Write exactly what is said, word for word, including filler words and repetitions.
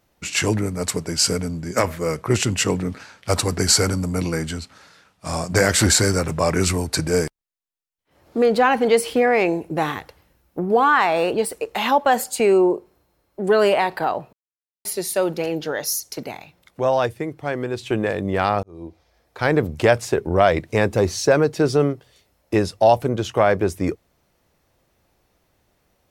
children. That's what they said in the, of uh, Christian children. That's what they said in the Middle Ages. Uh, they actually say that about Israel today. I mean, Jonathan, just hearing that, why, just help us to really echo. This is so dangerous today. Well, I think Prime Minister Netanyahu kind of gets it right. Anti-Semitism is often described as the